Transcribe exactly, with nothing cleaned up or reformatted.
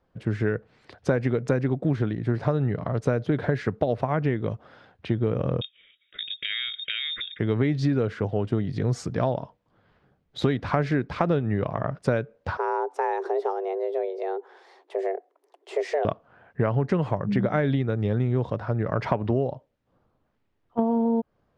就是在这个在这个故事里，就是他的女儿在最开始爆发这个这个这个危机的时候就已经死掉了，所以他是他的女儿在他在很小的年纪就已经就是去世了，然后正好这个艾丽呢年龄又和他女儿差不多。哦，